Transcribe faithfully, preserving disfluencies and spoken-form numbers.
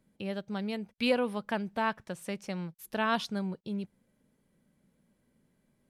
И этот момент первого контакта с этим страшным и не